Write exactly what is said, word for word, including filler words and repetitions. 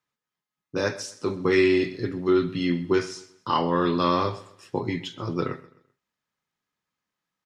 That's the way it will be with our love for each other.